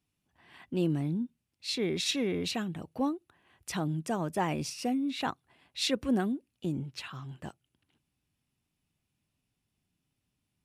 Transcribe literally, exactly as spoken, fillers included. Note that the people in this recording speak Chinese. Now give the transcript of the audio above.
你们是世上的光，曾照在山上，是不能隐藏的。